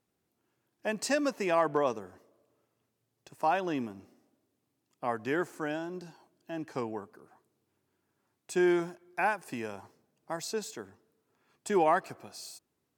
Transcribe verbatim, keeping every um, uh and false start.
And Timothy, our brother, to Philemon, our dear friend and co-worker, to Apphia, our sister, to Archippus,